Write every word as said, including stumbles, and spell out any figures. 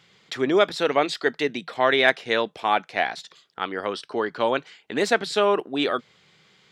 to a new episode of Unscripted, the Cardiac Hill podcast. I'm your host, Corey Cohen. In this episode, we are